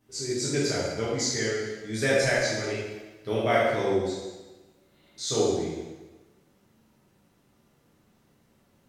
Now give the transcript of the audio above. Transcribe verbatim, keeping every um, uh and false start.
It's a, it's a good time. Don't be scared. Use that tax money. Don't buy clothes solely